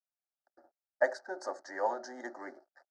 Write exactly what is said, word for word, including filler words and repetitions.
Experts of geology agree